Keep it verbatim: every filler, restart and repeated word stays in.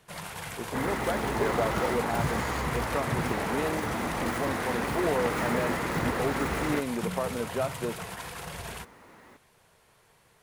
There's some real questions here about what would happen if Trump was to win in twenty twenty-four and then overseeing the Department of Justice